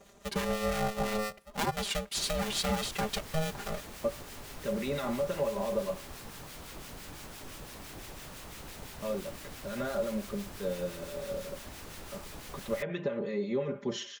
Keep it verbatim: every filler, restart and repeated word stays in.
تمرين عامة ولا عضلة؟ هقول لك انا لما كنت كنت بحب يوم البوش